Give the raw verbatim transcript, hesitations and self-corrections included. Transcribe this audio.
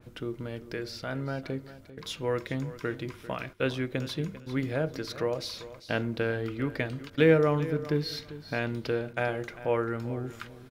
to make this cinematic. It's working pretty fine. As you can see, we have this cross, and uh, you can play around with this and uh, add or remove